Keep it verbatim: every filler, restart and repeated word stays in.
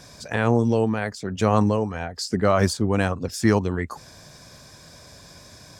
Alan Lomax or John Lomax, the guys who went out in the field and recorded